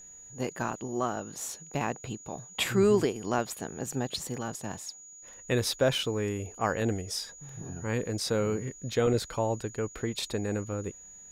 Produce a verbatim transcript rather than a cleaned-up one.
that God loves bad people, truly mm-hmm. loves them as much as he loves us. And especially our enemies, mm-hmm. right? And so Jonah's called to go preach to Nineveh, the